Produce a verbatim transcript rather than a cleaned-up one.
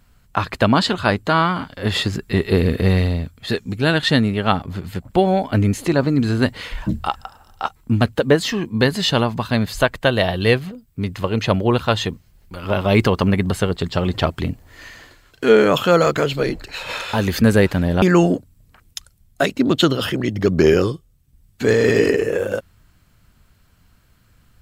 ההקדמה שלך הייתה שזה, בגלל איך שאני נראה, ופה אני ניסיתי להבין אם זה זה, באיזה שלב בחיים הפסקת להיעלב מדברים שאמרו לך שראית אותם נגיד בסרט של צ'רלי צ'פלין? אחרי הלהקה הצבאית. אה, לפני זה היית נעלב? כאילו, הייתי מוצא דרכים להתגבר, ו...